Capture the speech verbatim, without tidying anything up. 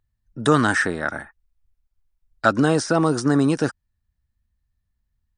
До нашей эры. Одна из самых знаменитых